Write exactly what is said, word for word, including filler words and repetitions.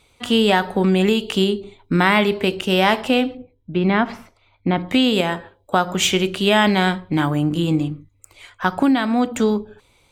haki ya kumiliki mali peke yake binafsi na pia kwa kushirikiana na wengine. Hakuna mtu